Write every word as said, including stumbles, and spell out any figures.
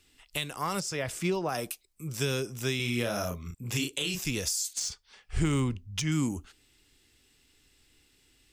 And honestly, I feel like the the um, the atheists who do